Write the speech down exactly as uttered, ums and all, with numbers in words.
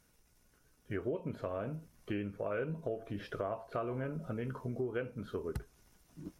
Die roten Zahlen gehen vor allem auf die Strafzahlungen an den Konkurrenten zurück.